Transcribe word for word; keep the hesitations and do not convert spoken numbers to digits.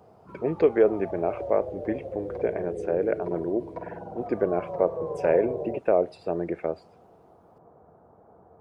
Mitunter werden die benachbarten Bildpunkte einer Zeile analog und die benachbarten Zeilen digital zusammengefasst.